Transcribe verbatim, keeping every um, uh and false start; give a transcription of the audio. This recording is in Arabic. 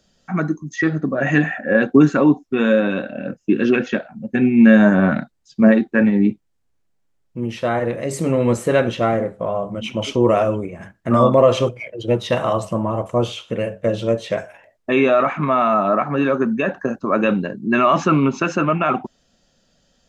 احمد دي كنت شايفها تبقى حلو آه، كويسه قوي في آه، في اشغال شقه مكان آه، اسمها ايه التانيه دي؟ مش عارف اسم الممثلة، مش عارف، اه مش مشهورة قوي يعني. انا اول اه، مرة اشوف اشغال شقة اصلا، ما اعرفهاش غير في اشغال شقة. هي رحمه رحمه دي لو كانت جت كانت هتبقى جامده، لان اصلا المسلسل مبني على